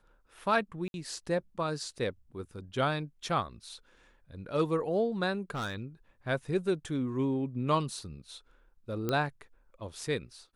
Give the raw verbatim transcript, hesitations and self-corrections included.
fight we step by step with a giant chance, and over all mankind hath hitherto ruled nonsense, the lack of sense.